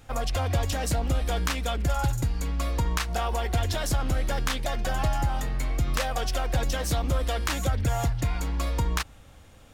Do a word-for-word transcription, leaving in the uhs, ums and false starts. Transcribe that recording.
Девочка, качай со мной как никогда. Давай качай со мной как никогда. Девочка, качай со мной как никогда.